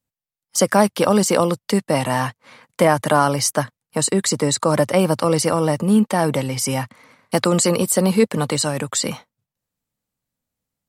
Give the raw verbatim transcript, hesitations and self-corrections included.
Se kaikki olisi ollut typerää, teatraalista, jos yksityiskohdat eivät olisi olleet niin täydellisiä, ja tunsin itseni hypnotisoiduksi.